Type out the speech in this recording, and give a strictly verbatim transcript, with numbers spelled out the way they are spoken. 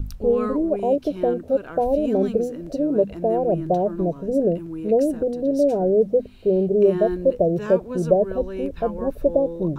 Or we can put our feelings into it, and then we internalize it, and we accept it as true. And that was a really powerful